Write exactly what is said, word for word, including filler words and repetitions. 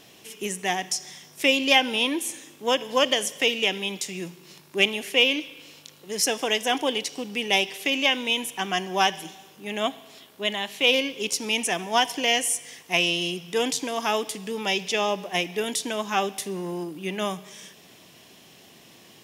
is that failure means, what, what does failure mean to you? When you fail, so for example, it could be like failure means I'm unworthy, you know? When I fail, it means I'm worthless, I don't know how to do my job, I don't know how to, you know,